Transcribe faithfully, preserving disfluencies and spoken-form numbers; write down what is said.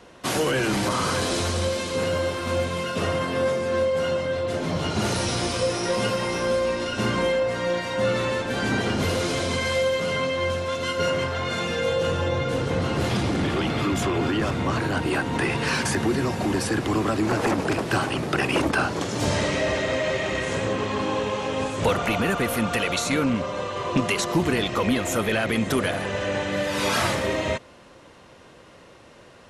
o el mal. Pero incluso los días más radiantes se pueden oscurecer por obra de una tempestad imprevista. Por primera vez en televisión, descubre el comienzo de la aventura.